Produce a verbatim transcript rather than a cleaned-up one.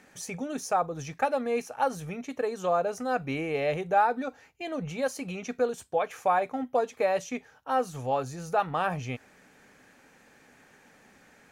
segundos sábados de cada mês, às vinte e três horas na B R W e no dia seguinte pelo Spotify com o podcast As Vozes da Margem.